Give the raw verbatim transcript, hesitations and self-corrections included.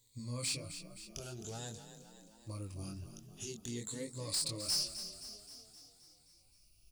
Emotion. But I'm glad. Muttered one. He'd be a great loss to us.